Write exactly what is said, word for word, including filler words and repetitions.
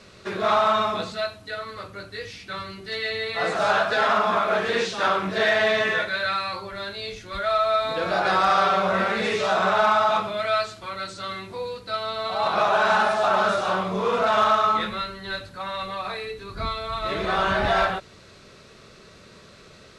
Asatyam apratishtamte Asatyam apratishtamte Jagadahuranishwara Jagadahuranishwara Aparaspara sambhutam Aparaspara sambhutam Yamanyat kama aitukam Yamanyat